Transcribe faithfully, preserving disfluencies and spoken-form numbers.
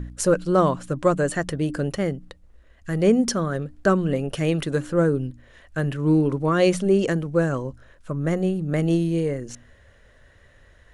So at last the brothers had to be content, and in time Dummling came to the throne and ruled wisely and well for many, many years.